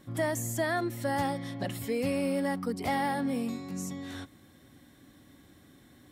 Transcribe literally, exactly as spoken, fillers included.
Teszem fel, mert félek, hogy elmész.